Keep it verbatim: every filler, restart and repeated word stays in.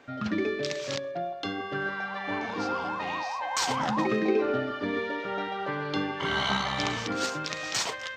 Zombies.